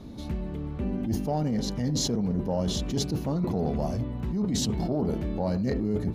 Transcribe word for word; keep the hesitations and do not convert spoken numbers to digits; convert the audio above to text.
With finance and settlement advice just a phone call away, you'll be supported by a network of